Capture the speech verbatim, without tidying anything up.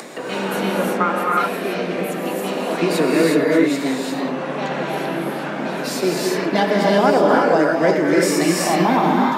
into the processing this piece. These are very interesting. Now there's a lot of work like Gregory Saint Simon